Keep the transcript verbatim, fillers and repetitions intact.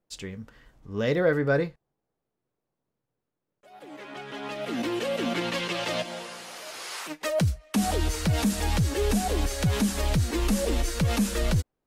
stream. Later, everybody.